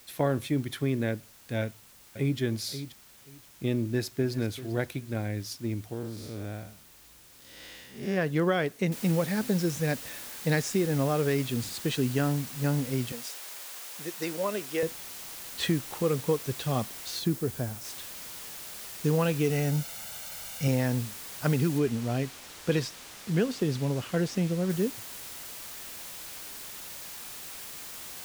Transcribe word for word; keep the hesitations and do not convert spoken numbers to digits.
it's far and few in between that, that agents in this business recognize the importance of that. Yeah, you're right. And, and what happens is that, and I see it in a lot of agents, especially young young agents, that they want to get to, quote unquote, the top super fast. They want to get in, and I mean, who wouldn't, right? But it's, real estate is one of the hardest things you'll ever do.